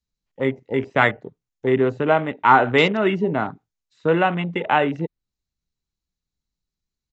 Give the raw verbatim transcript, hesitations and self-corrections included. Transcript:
Ex- exacto. Pero solamente, A, B no dice nada. Solamente A dice,